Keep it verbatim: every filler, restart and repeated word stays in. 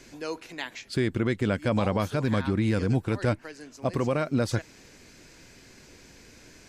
Se prevé que la Cámara Baja de mayoría demócrata aprobará las